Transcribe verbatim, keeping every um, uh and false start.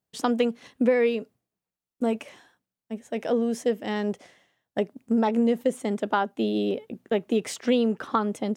something very, like, I guess, like elusive and like magnificent about the like the extreme content